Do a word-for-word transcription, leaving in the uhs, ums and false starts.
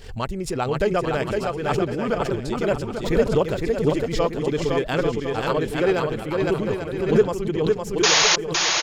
মাটি নিচে লাঙলটাই যাবে না, একটাই যাবে না, আসলে মূল ব্যাপারটা হচ্ছে সেটা তো দরকার, সেটা কি হচ্ছে কৃষক, ওদের সঙ্গে আমাদের ফিগারের আমাদের ফিগারের ওদের মাসুল যদি ওদের মাসুল